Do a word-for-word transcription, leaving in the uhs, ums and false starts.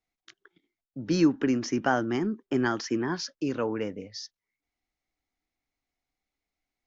Viu principalment en alzinars i rouredes.